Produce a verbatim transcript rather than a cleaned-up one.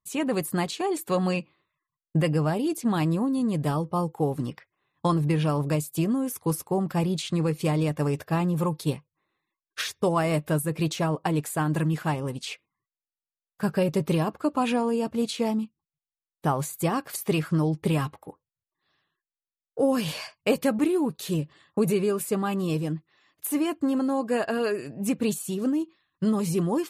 беседовать с начальством и... Договорить Манюне не дал полковник. Он вбежал в гостиную с куском коричнево-фиолетовой ткани в руке. «Что это?» — закричал Александр Михайлович. «Какая-то тряпка», — пожала я плечами. Толстяк встряхнул тряпку. «Ой, это брюки!» — удивился Маневин. «Цвет немного э, депрессивный, но зимой